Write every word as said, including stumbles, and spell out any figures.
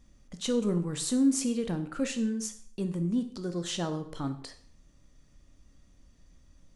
The children were soon seated on cushions in the neat little shallow punt.